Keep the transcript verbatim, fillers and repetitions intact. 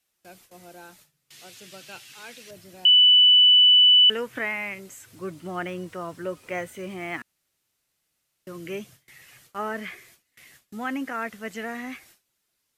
का कोहरा और सुबह का आठ बज रहा है। Hello friends, good morning. तो आप लोग कैसे हैं होंगे? और मॉर्निंग का आठ बज रहा है